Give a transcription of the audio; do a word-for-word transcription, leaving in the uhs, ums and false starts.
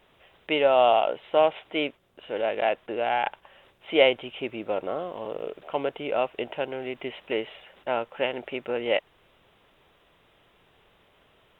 ပြီးတော့ source state ဆိုတာကသူက C I D K P ပေါ့နော် Committee of Internally Displaced uh, Korean People ရဲ့